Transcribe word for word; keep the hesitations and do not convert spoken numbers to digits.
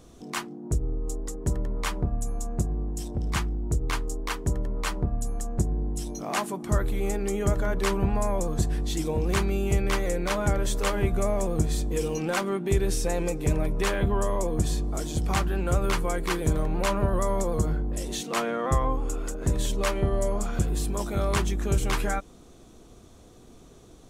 Off of Perky in New York, I do the most. She gon' leave me in it and know how the story goes. It'll never be the same again like Derrick Rose. I just popped another Vicodin and I'm on a roll. Hey, slow your roll, hey, slow your roll. You smoking O G Kush from Cali.